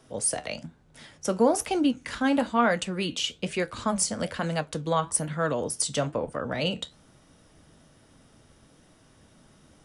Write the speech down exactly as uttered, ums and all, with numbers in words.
goal setting. So goals can be kind of hard to reach if you're constantly coming up to blocks and hurdles to jump over, right?